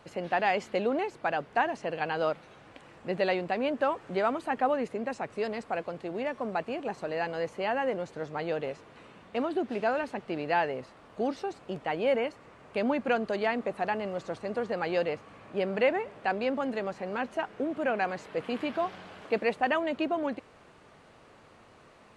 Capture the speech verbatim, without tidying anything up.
Presentará este lunes para optar a ser ganador. Desde el Ayuntamiento llevamos a cabo distintas acciones para contribuir a combatir la soledad no deseada de nuestros mayores. Hemos duplicado las actividades, cursos y talleres que muy pronto ya empezarán en nuestros centros de mayores y en breve también pondremos en marcha un programa específico que prestará un equipo multi